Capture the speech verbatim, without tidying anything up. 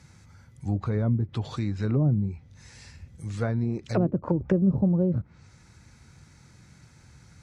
והוא קיים בתוכי, זה לא אני. ואני... אבל אני... אתה כותב מחומריך.